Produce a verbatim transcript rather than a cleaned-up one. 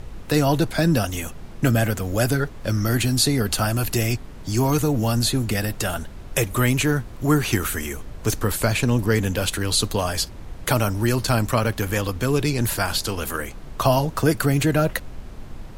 They all depend on you. No matter the weather, emergency, or time of day, you're the ones who get it done. At Grainger, we're here for you with professional-grade industrial supplies. Count on real-time product availability and fast delivery. Call, click Grainger dot com.